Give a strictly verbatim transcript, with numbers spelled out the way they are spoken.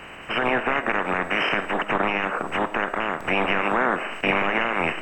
że nie zagra w najbliższych dwóch turniejach W T A w Indian Wells i Miami.